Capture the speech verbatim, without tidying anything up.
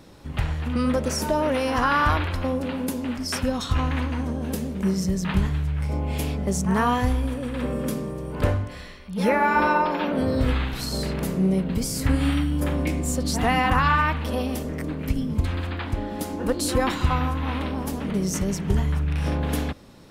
But the story I'm told is your heart is as black as night. Your lips may be sweet, such that I can't compete, but your heart is as black